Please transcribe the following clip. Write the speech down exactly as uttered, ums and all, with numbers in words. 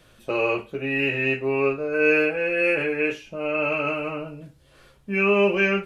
of tribulation, you will